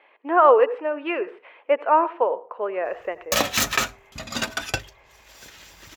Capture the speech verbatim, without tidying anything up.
No, it's no use. It's awful, Kolya assented.